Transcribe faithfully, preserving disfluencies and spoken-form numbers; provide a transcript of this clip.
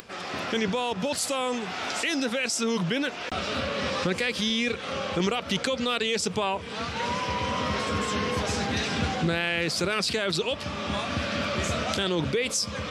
En die bal botst dan in de verste hoek binnen. Dan kijk je hier, hem rap, die komt naar de eerste paal. Maar Seraan schuift ze op. En ook Bates.